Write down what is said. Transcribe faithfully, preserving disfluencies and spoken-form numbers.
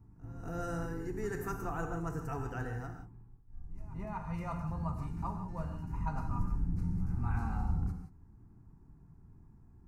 آه يبي لك فترة على بال ما تتعود عليها. يا حياكم الله في أول حلقة مع